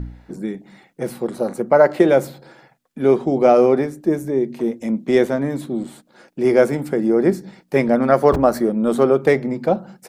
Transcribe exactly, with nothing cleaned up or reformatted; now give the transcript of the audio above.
es de esforzarse para que las, los jugadores desde que empiezan en sus ligas inferiores tengan una formación no solo técnica,